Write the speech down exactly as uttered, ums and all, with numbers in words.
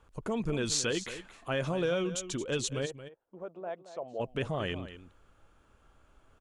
For company's sake, I hallowed to Esme, who had lagged somewhat behind.